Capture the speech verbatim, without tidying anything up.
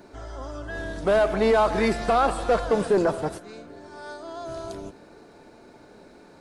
मैं अपनी आखिरी सांस तक तुमसे नफरत